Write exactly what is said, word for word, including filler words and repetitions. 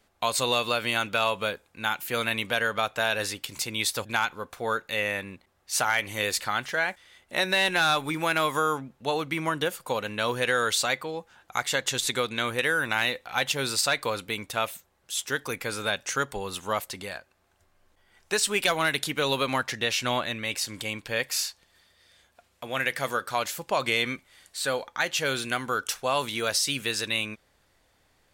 Also love Le'Veon Bell, but not feeling any better about that as he continues to not report and sign his contract. And then uh, we went over what would be more difficult, a no-hitter or cycle. Actually, I chose to go with no-hitter, and I, I chose the cycle as being tough strictly because of that triple is rough to get. This week, I wanted to keep it a little bit more traditional and make some game picks. I wanted to cover a college football game, so I chose number twelve U S C visiting